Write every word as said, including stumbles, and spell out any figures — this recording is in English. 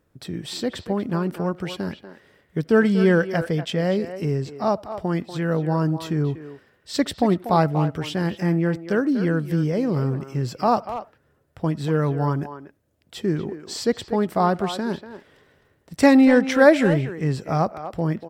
to six point nine four percent. Your thirty-year F H A is up zero point zero one to six point five one percent, and your thirty-year V A loan is up zero point zero one to six point five percent. The ten-year Treasury is up zero point